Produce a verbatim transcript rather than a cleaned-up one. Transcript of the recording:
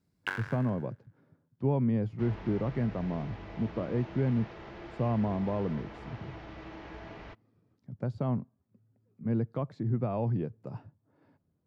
He sanoivat, tuo mies ryhtyi rakentamaan, mutta ei kyennyt saamaan valmiiksi. Ja tässä on meille kaksi hyvää ohjetta.